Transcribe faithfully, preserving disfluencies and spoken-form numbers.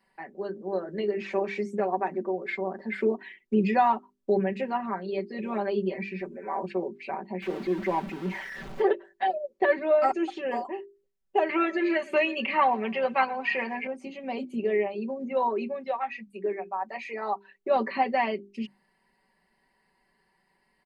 我我那个时候实习的老板就跟我说，他说你知道我们这个行业最重要的一点是什么吗？我说我不知道。他说就是装逼。他说就是他说就是所以你看我们这个办公室，他说其实没几个人，一共就一共就二十几个人吧，但是要又要开在就是